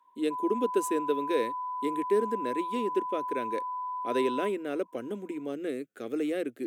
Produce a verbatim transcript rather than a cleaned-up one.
என் குடும்பத்தை சேர்ந்தவங்க என்கிட்ட இருந்து நிறைய எதிர்பார்க்கறாங்க, அதையெல்லாம் என்னால பண்ண முடியுமான்னு கவலையா இருக்கு.